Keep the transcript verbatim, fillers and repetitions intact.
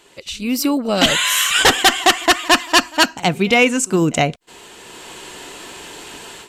Use your words. Every day is a school day.